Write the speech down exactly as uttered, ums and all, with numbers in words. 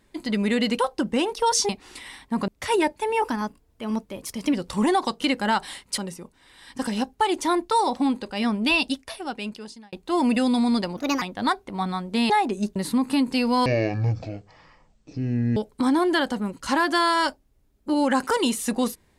ネットで無料ででちょっと勉強しねなんか一回やってみようかなって思ってちょっとやってみると取れなかったきるからちゃうんですよ。だからやっぱりちゃんと本とか読んで一回は勉強しないと無料のものでも取れないんだなって学んでないでいい。その検定はなんか学んだら多分体を楽に過ごす